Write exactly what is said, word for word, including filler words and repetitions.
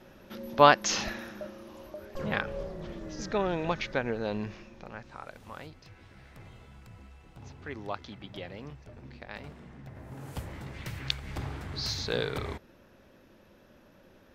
But yeah, this is going much better than than I thought it might. It's a pretty lucky beginning. Okay. So